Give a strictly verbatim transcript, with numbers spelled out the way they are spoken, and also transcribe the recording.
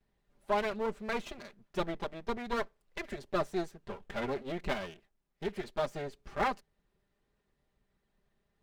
Find out more information at w w w dot ipswich buses dot co dot u k. Ipswich Buses, proud